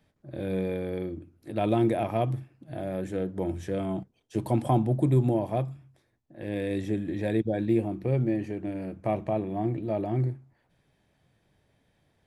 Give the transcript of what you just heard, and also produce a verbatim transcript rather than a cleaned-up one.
Euh, la langue arabe, euh, je, bon, je, je comprends beaucoup de mots arabes. Euh, je- j'arrive à lire un peu, mais je ne parle pas la langue. La langue.